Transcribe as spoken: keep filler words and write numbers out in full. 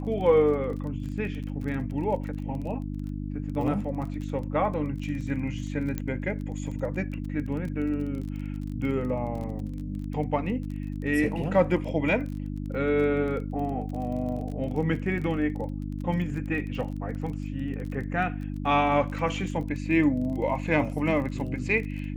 cours, euh, comme je disais, j'ai trouvé un boulot après trois mois. C'était dans ouais. l'informatique sauvegarde. On utilisait le logiciel NetBackup pour sauvegarder toutes les données de, de la compagnie. Et c'est en bien. cas de problème, euh, on, on, on remettait les données, quoi. Comme ils étaient, genre par exemple si quelqu'un a craché son P C ou a fait un problème avec son P C,